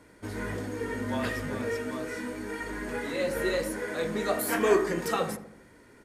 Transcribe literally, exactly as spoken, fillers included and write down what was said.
Buzz, buzz, buzz. Yes, yes. I big up Smoke and Tubbs.